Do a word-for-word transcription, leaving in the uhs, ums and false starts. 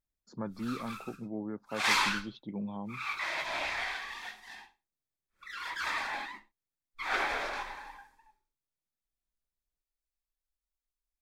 Lass mal die angucken, wo wir Freitag die Besichtigung haben.